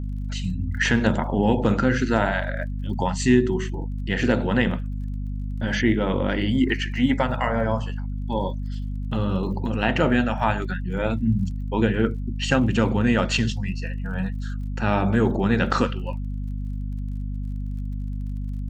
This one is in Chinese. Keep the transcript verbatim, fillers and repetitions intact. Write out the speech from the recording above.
挺深的吧。我本科是在广西读书，也是在国内嘛，呃，是一个呃一只是一般的二幺幺学校。然后，呃，我来这边的话，就感觉，嗯，我感觉相比较国内要轻松一些，因为它没有国内的课多。